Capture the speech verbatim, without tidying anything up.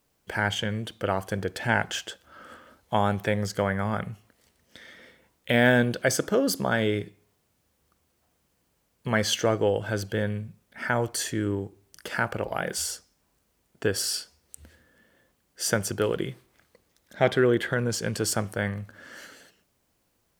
passionate, but often detached on things going on. And I suppose my my struggle has been how to capitalize this sensibility, how to really turn this into something